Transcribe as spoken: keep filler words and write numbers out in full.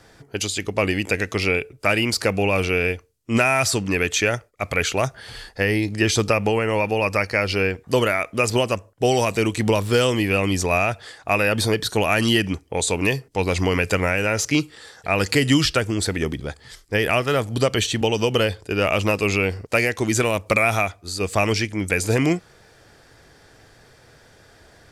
čo ste kopali vy, tak akože tá rímska bola, že násobne väčšia a prešla, hej, kdežto tá Bowenová bola taká, že dobrá, zase bola tá poloha tej ruky bola veľmi, veľmi zlá, ale ja by som nepiskol ani jednu osobne, poznáš môj meter na jedánsky, ale keď už, tak musia byť obidve. Hej, ale teda v Budapešti bolo dobre, teda až na to, že tak ako vyzerala Praha s fanúšikmi West Hamu,